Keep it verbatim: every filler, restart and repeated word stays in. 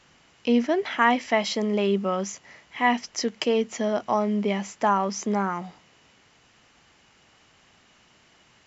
even high fashion labels have to cater on their styles now